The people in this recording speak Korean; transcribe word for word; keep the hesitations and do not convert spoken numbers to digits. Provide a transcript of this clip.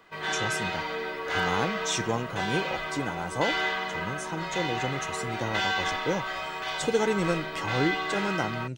좋았습니다. 다만 지루한감이 없진 않아서 저는 삼 점 오 점을 줬습니다 라고 하셨고요. 소대가리님은 별점은 남긴